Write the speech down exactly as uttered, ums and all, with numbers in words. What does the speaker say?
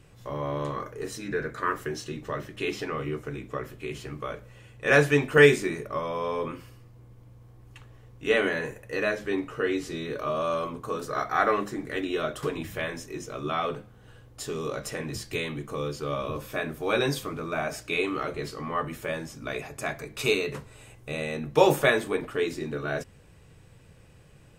Uh, it's either the Conference League qualification or Europa League qualification, but it has been crazy. Um, yeah, man, it has been crazy um, because I, I don't think any uh, twenty fans is allowed to attend this game because of uh, fan violence from the last game. I guess Amarby fans like attack a kid, and both fans went crazy in the last